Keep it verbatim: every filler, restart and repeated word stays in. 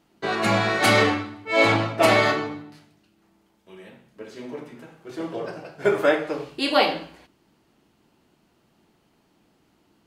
Muy bien, versión cortita. Versión corta, perfecto. Y bueno,